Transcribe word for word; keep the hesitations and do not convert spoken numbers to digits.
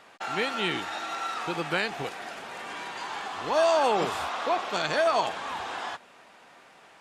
menu to the banquet. Whoa! What the hell?